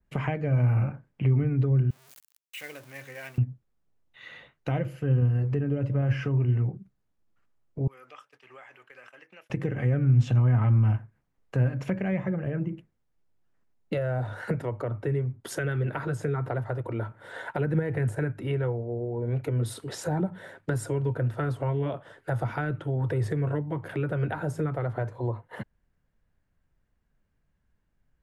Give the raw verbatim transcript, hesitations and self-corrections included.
في حاجة اليومين دول شغلة دماغي يعني. انت عارف آه، الدنيا دلوقتي بقى الشغل و- وضغطة الواحد وكده خلتني افتكر ايام ثانوية عامة. انت أنت فاكر اي حاجة من الايام دي؟ يا انت فكرتني بسنه من احلى السنين اللي عدت عليها في حياتي كلها. على قد ما هي كانت سنه تقيله ويمكن مش مش سهله، بس برضه كان فيها سبحان الله نفحات وتيسير من ربك خلتها من احلى السنين اللي عدت عليها في حياتي والله.